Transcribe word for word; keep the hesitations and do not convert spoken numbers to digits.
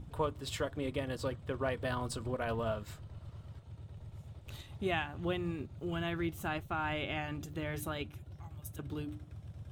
quote that struck me again as like the right balance of what I love. Yeah, when when I read sci-fi and there's like almost a blue